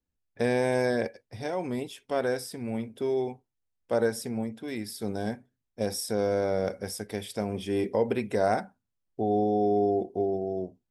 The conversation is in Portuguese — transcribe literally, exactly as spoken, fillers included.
É, realmente parece muito, parece muito isso, né? Essa, essa questão de obrigar o,